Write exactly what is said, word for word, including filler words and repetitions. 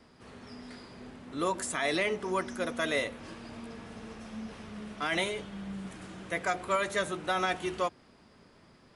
लोक silent vote करतले आनी तेका कळचें सुद्दां ना की तो